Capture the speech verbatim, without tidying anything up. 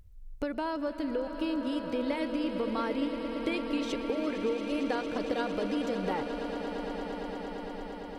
प्रभावत लोकें गी दिलै दी बमारी ते किश होर रोगें दा खतरा बधी जंदा ऐ।